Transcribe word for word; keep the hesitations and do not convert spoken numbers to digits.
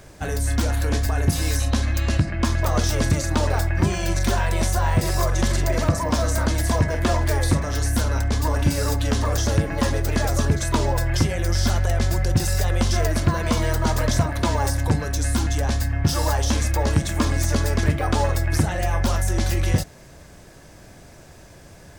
Палец вверх или палец вниз. Молчи, здесь много. Нить, граница или вроде теперь возможно сравнить с фото пленкой. Все та же сцена, многие руки прочно ремнями привязаны к стулу. Челюсть сжатая, будто тисками, челюсть мгновение напрочь замкнулась. В комнате судья, желающий исполнить вынесенный приговор. В зале овации крики.